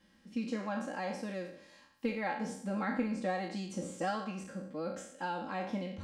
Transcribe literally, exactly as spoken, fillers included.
future, once I sort of figure out this, the marketing strategy to sell these cookbooks, um, I can